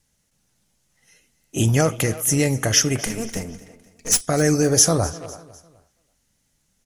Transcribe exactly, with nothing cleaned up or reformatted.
Inork ez zien kasurik egiten, ez baleude bezala?